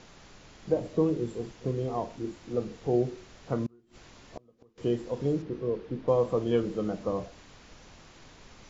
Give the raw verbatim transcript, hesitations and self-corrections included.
Blackstone is also coming out with LeBeau cameras on the purchase, appealing to uh, people familiar with the matter.